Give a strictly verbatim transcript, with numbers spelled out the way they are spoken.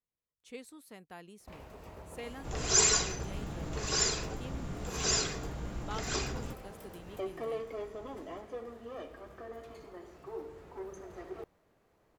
چھ سو سینتالیس میں سیلا کے برطانوی جنرل کیم بوتھ بابر کو شکست دینے کے لیے